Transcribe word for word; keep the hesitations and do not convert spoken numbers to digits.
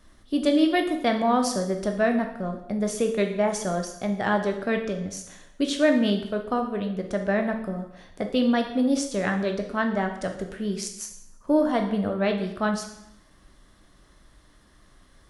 He delivered to them also the tabernacle, and the sacred vessels, and the other curtains, which were made for covering the tabernacle, that they might minister under the conduct of the priests, who had been already consecrated.